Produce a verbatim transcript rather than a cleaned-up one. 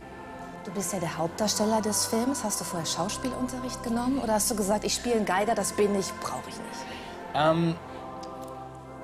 Du bist ja der Hauptdarsteller des Films. Hast du vorher Schauspielunterricht genommen? Oder hast du gesagt, ich spiele einen Geiger, das bin ich, brauche ich nicht? Ähm,